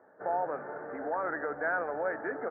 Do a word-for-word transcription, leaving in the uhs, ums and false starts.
Ball, and he wanted to go down and away, did go